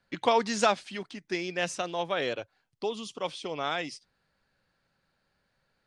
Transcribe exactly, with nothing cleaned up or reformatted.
E qual o desafio que tem nessa nova era? Todos os profissionais